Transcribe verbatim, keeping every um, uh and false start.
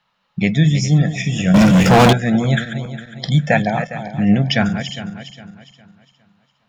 Les deux usines fusionnent pour devenir l'Itala Nucciaris.